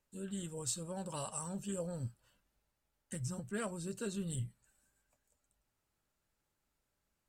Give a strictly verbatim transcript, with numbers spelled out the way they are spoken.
Le livre se vendra à environ exemplaires aux États-Unis.